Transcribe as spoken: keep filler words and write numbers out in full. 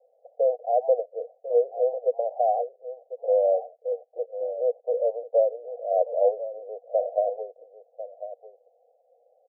think I'm going to get straight into my hat and, and get through this for everybody. Um, always do this kind of halfway, do this kind of halfway.